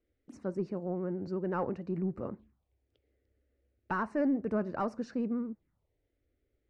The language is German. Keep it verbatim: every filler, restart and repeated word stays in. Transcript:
Versicherungen so genau unter die Lupe. BaFin bedeutet ausgeschrieben